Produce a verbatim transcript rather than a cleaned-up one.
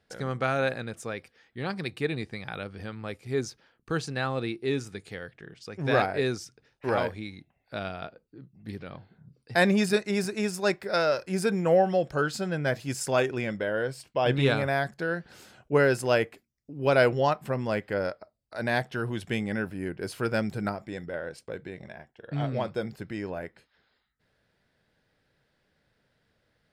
ask him about it, and it's like you're not going to get anything out of him. Like his personality is the characters. Like that right. is how right. he, uh, you know. And he's a, he's he's like uh he's a normal person in that he's slightly embarrassed by being yeah. an actor, whereas like what I want from like a an actor who's being interviewed is for them to not be embarrassed by being an actor. Mm. I want them to be like,